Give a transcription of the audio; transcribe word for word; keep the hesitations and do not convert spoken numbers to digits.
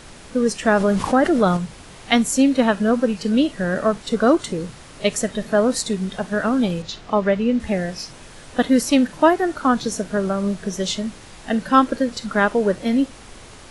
who was traveling quite alone, and seemed to have nobody to meet her or to go to, except a fellow student of her own age, already in Paris, but who seemed quite unconscious of her lonely position, and competent to grapple with any